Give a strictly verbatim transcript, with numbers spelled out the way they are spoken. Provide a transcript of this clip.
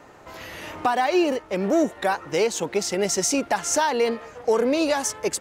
Para ir en busca de eso que se necesita, salen hormigas explosivas.